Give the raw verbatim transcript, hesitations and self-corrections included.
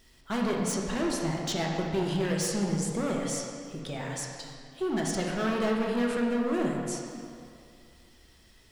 "I didn't suppose that Jack would be here as soon as this," he gasped. "He must have hurried over here from the woods."